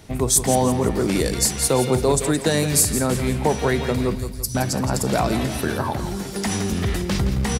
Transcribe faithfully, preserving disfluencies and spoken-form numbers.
and go smaller than what it really is. So with those three things, you know, if you incorporate them, you'll maximize the value for your home.